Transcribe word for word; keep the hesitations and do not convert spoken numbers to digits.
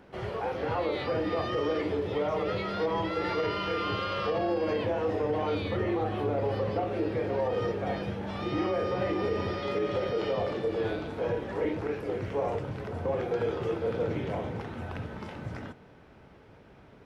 And now the sprint up the race as well, and France in great position all the way down the line, pretty much level, but nothing is going to alter the fact. The U S A wins three seconds after the men, and Great Britain and France got in there in the thirty-five.